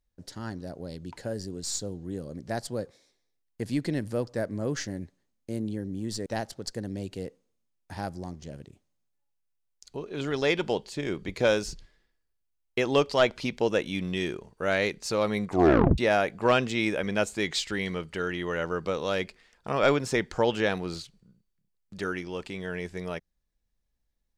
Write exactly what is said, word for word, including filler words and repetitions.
time that way because it was so real. I mean, that's what, if you can evoke that motion in your music, that's what's going to make it have longevity. Well, it was relatable too, because it looked like people that you knew, right? So, I mean, gr- yeah, grungy, I mean, that's the extreme of dirty or whatever, but like, I don't know, I wouldn't say Pearl Jam was dirty looking or anything like